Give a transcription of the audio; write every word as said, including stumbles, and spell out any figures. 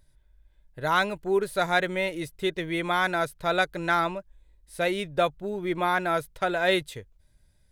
राङ्पुर सहरमे स्थित विमानस्थलक नाम शइदपु विमानस्थल अछि।